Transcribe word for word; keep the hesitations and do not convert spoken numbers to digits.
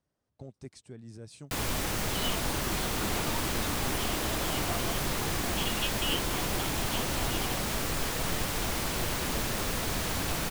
Contextualisation.